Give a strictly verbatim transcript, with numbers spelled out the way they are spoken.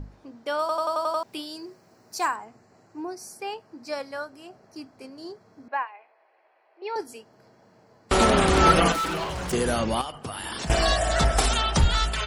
दो तीन चार। मुझसे जलोगे कितनी बार? म्यूजिक। तेरा बाप आया।